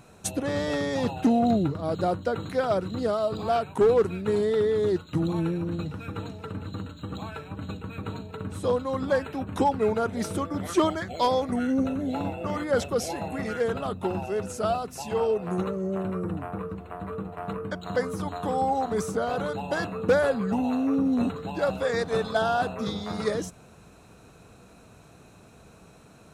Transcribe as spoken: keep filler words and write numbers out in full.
Stretto ad attaccarmi alla cornetto. Sono lento come una risoluzione ONU, non riesco a seguire la conversazione. E penso come sarebbe bello di avere la D S